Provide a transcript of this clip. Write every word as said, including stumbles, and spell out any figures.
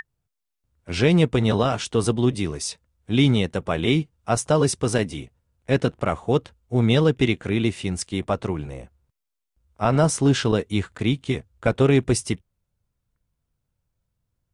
Женя поняла, что заблудилась. Линия тополей осталась позади. Этот проход умело перекрыли финские патрульные. Она слышала их крики, которые постепенно